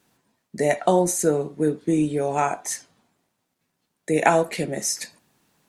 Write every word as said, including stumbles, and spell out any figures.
There also will be your art, the alchemist.